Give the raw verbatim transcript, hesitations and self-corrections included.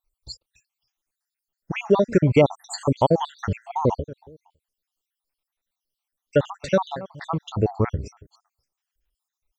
We welcome guests from all over the world. The hotel has comfortable rooms.